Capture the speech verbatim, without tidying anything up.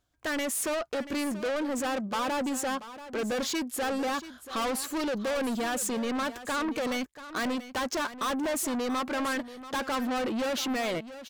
ताणें स एप्रिल दोन हजार बारा दिसा प्रदर्शीत जाल्ल्या हाऊसफुल दोन ह्या सिनेमांत काम केलें आनी ताच्या आदल्या सिनेमा प्रमाण ताका व्हड यश मेळ्ळें.